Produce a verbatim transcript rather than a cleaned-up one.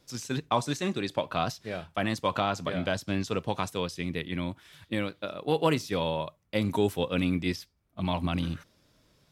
I was listening to this podcast, yeah. finance podcast about yeah. investment. So the podcaster was saying that, you know, you know, uh, what, what is your end goal for earning this amount of money?